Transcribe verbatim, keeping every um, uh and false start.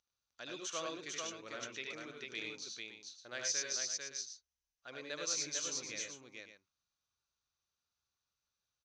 I look strong in the kitchen when I'm taken with the pains, and I says, I says, I may never see this room again.